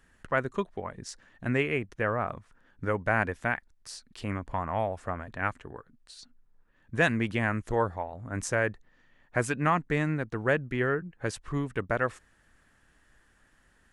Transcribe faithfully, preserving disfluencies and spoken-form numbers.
by the cook-boys, and they ate thereof, though bad effects came upon all from it afterwards. Then began Thorhall, and said, Has it not been that the Red Beard has proved a better